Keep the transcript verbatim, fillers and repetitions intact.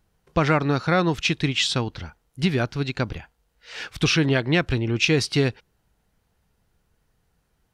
пожарную охрану в четыре часа утра, девятого декабря. В тушении огня приняли участие